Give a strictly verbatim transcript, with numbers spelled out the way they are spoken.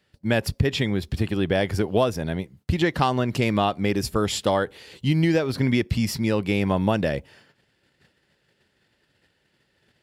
Mets pitching was particularly bad because it wasn't. I mean, P J Conlon came up, made his first start. You knew that was going to be a piecemeal game on Monday.